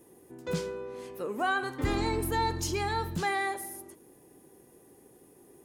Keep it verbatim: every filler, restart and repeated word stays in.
for all the things that you've missed.